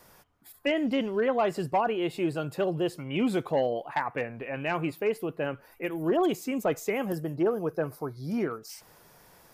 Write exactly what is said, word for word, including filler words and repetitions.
Finn didn't realize his body issues until this musical happened, and now he's faced with them. It really seems like Sam has been dealing with them for years.